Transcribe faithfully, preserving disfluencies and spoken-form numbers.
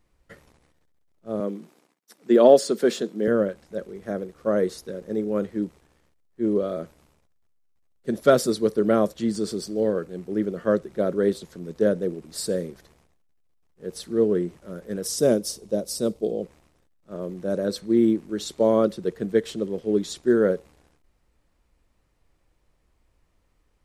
um, the all-sufficient merit that we have in Christ, that anyone who who uh, confesses with their mouth Jesus is Lord and believe in their heart that God raised him from the dead, they will be saved. It's really, uh, in a sense, that simple, um, that as we respond to the conviction of the Holy Spirit,